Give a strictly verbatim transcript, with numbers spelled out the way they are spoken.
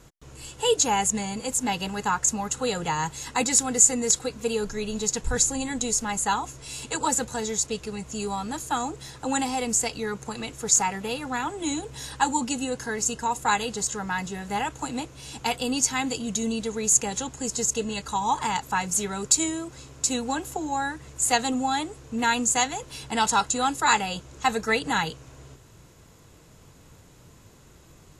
Hey Jasmine, it's Megan with Oxmoor Toyota. I just wanted to send this quick video greeting just to personally introduce myself. It was a pleasure speaking with you on the phone. I went ahead and set your appointment for Saturday around noon. I will give you a courtesy call Friday just to remind you of that appointment. At any time that you do need to reschedule, please just give me a call at five zero two, two one four, seven one nine seven and I'll talk to you on Friday. Have a great night.